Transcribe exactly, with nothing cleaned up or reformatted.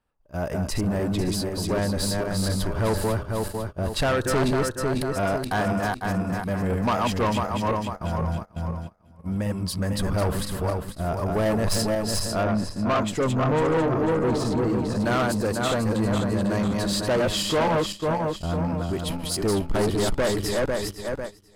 Uh, in teenagers, awareness and mental health, health uh, charity, uh, and, and memory of Mike Armstrong, men's mental health, uh, awareness. Um, Mike Armstrong Memorial recently announced they're changing their name to Stay Strong, um, which still pays respect